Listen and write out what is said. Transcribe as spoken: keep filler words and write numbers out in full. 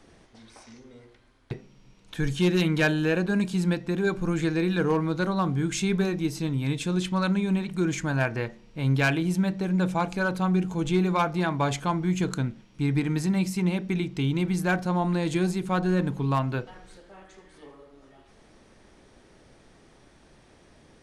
Türkiye'de engellilere dönük hizmetleri ve projeleriyle rol model olan Büyükşehir Belediyesi'nin yeni çalışmalarına yönelik görüşmelerde engelli hizmetlerinde fark yaratan bir Kocaeli var diyen Başkan Büyükakın, birbirimizin eksiğini hep birlikte yine bizler tamamlayacağız ifadelerini kullandı.